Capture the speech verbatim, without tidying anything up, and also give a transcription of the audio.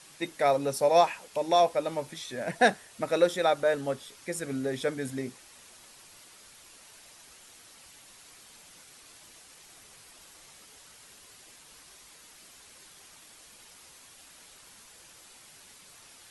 تك على لصلاح، طلعه خلاه ما فيش ما خلوش يلعب باقي الماتش، كسب الشامبيونز ليج.